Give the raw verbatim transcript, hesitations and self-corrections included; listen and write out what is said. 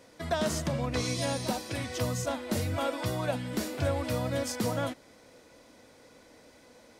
Estás como niña caprichosa e inmadura, reuniones con amigos.